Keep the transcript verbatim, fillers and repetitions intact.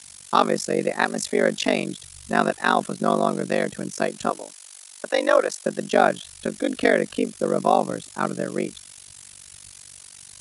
Obviously, the atmosphere had changed now that Alf was no longer there to incite trouble, but they noticed that the judge took good care to keep the revolvers out of their reach.